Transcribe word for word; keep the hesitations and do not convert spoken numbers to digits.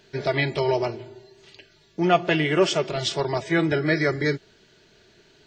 calentamiento global, una peligrosa transformación del medio ambiente